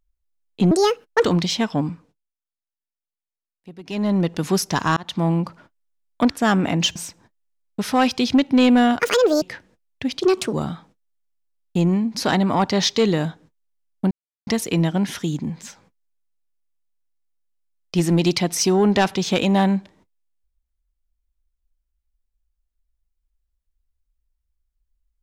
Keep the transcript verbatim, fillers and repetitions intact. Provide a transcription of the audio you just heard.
in dir und um dich herum. Wir beginnen mit bewusster Atmung und achtsamen Entschluss, bevor ich dich mitnehme auf einen Weg durch die Natur, hin zu einem Ort der Stille und des inneren Friedens. Diese Meditation darf dich erinnern,